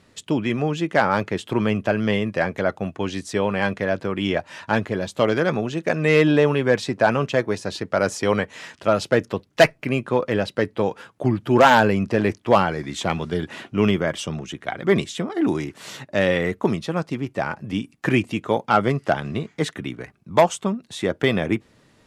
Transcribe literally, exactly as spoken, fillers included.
Studi musica anche strumentalmente, anche la composizione, anche la teoria, anche la storia della musica nelle università. Non c'è questa separazione tra l'aspetto tecnico e l'aspetto culturale, intellettuale, diciamo, dell'universo musicale. Benissimo, e lui eh, comincia l'attività di critico a vent'anni e scrive: Boston si è appena ripresa